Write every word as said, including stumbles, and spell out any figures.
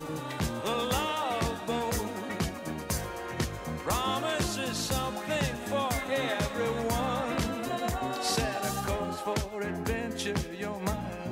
love bone. Promise is something for everyone. Set a course for adventure, you're mine.